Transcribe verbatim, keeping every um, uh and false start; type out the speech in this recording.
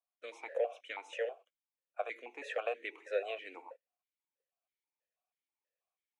dans sa conspiration, avait compté sur l'aide des prisonniers génois.